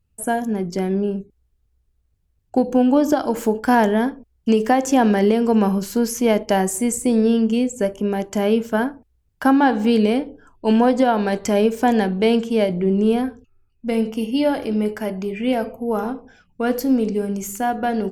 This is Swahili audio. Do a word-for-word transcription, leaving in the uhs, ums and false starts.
na jamii. Kupunguza ufukara ni kati ya malengo mahususi ya taasisi nyingi za kimataifa kama vile Umoja wa Mataifa na Benki ya Dunia. Benki hiyo imekadiria kuwa watu milioni saba